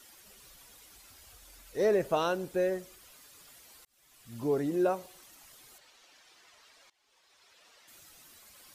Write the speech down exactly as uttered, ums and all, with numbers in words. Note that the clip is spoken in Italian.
elefante, gorilla,